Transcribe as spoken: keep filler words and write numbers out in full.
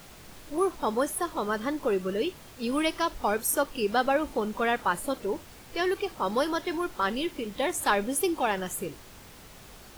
মোৰ সমস্যা সমাধান কৰিবলৈ ইউৰেকা ফৰ্বছক কেইবাবাৰো ফোন কৰাৰ পাছতো তেওঁলোকে সময়মতে মোৰ পানীৰ ফিল্টাৰ ছাৰ্ভিচিং কৰা নাছিল।